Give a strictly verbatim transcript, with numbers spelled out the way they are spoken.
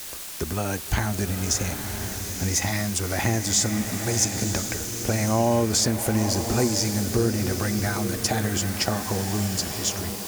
The blood pounded in his head, and his hands were the hands of some amazing conductor, playing all the symphonies of blazing and burning to bring down the tatters and charcoal ruins of history.